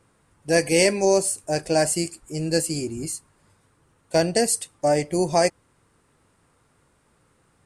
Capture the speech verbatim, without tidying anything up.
The game was a classic in the series, contested by two high